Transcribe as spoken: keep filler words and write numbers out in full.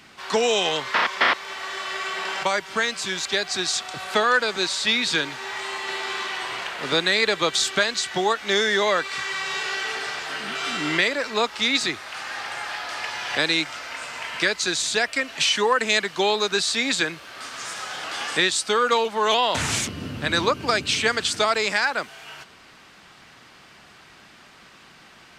goal by Prince, who gets his third of the season. The native of Spenceport, New York, made it look easy. And he gets his second shorthanded goal of the season, his third overall. And it looked like Šemić thought he had him.